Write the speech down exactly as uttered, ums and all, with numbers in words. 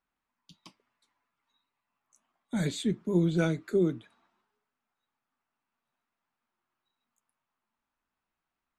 I suppose I could.